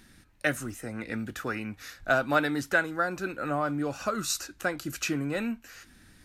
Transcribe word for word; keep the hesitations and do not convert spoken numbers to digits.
everything in between. Uh, my name is Danny Randon and I'm your host. Thank you for tuning in.